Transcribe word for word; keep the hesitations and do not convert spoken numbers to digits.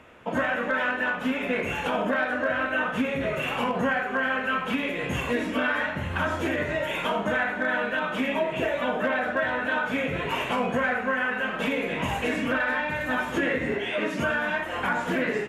I'm riding around, I'm getting it. I'm riding around, I'm getting it. I'm riding around, I'm getting it. It's mine, I'm getting it. I'm riding around, I'm getting it. I'm riding around, I'm getting it. I'm riding around, I'm getting it. It's mine, I'm getting it. It's mine, I'm getting it.